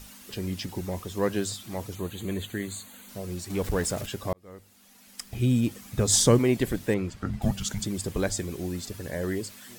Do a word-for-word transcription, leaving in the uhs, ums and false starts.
which on YouTube called Marcus Rogers, Marcus Rogers Ministries. Um, he's, he operates out of Chicago. He does so many different things, but God just continues to bless him in all these different areas.